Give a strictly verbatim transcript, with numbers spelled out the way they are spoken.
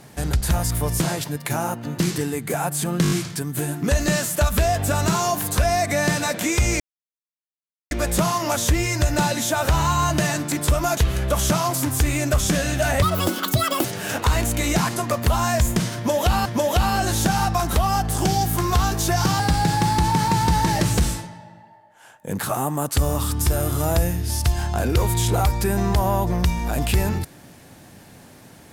Eine Taskforce zeichnet Karten, die Delegation liegt im Wind. Minister wittern Aufträge, Energie, Betonmaschinen, Ali Schara nennt die Trümmer. Doch Chancen ziehen, doch Schilder hin. Eins gejagt und bepreist, Moral, moralischer Bankrott rufen manche Eis. In Kramatorch zerreißt ein Luftschlag den Morgen, ein Kind